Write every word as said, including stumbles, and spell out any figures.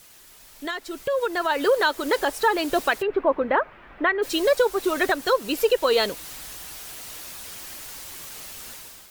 నా చుట్టూ ఉన్నవాళ్లు నాకున్న కష్టాలేంటో పట్టించుకోకుండా నన్ను చిన్న చూపు చూడటంతో విసిగిపోయాను.